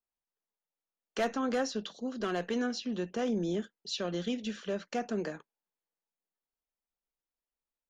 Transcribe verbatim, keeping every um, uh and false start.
Katanga se trouve dans la péninsule de Taïmyr, sur les rives du fleuve Katanga.